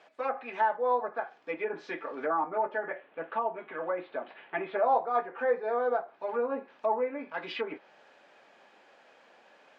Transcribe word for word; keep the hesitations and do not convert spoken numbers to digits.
fucking have well over that. They did them secretly. They're on military base. They're called nuclear waste dumps. And he said, oh, God, you're crazy. Oh, really? Oh, really? I can show you.